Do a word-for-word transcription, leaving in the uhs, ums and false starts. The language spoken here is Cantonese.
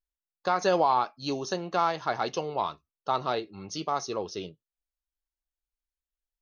家姐話耀星街係喺中環，但係唔知巴士路線。